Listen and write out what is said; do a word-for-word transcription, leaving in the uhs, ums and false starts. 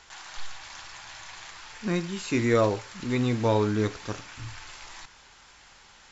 найди сериал ганнибал лектор